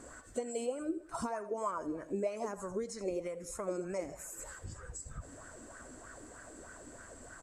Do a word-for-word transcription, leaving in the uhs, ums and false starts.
The name Paiwan may have originated from a myth.